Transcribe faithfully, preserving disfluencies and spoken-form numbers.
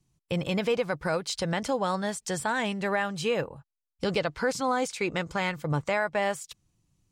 an innovative approach to mental wellness designed around you. You'll get a personalized treatment plan from a therapist,